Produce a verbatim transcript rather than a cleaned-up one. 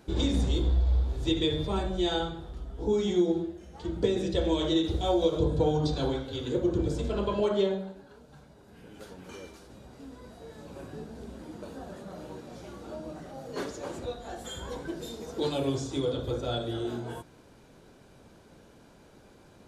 Hizi zimefanya huyu kipenzi cha Mama Janet au tofauti na wengine. Hebu tumesifa namba moja. Unaruhusiwa tafadhali.